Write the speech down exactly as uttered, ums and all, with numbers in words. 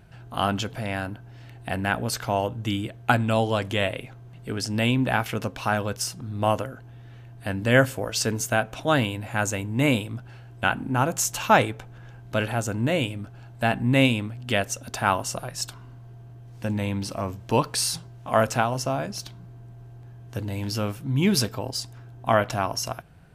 on Japan, and that was called the Enola Gay. It was named after the pilot's mother, and therefore, since that plane has a name, not, not its type, but it has a name, that name gets italicized. The names of books are italicized. The names of musicals are italicized.